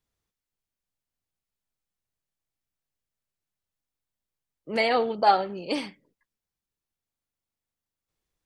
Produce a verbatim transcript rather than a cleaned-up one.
没有误导你。